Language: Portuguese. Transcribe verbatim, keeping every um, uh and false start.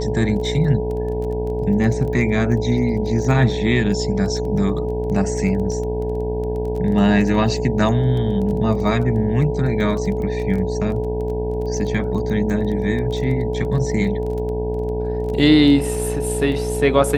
de Tarantino nessa pegada de, de exagero, assim, das, do- das cenas. Mas eu acho que dá um- uma vibe muito legal, assim, pro filme, sabe? Se você tiver a oportunidade de ver, eu te, te aconselho. E você gosta